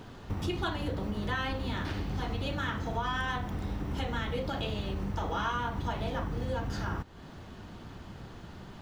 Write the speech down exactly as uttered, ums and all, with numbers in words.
ที่พลอยมาอยู่ตรงนี้ได้เนี่ยพลอยไม่ได้มาเพราะว่าพลอยมาด้วยตัวเองแต่ว่าพลอยได้รับเลือกค่ะ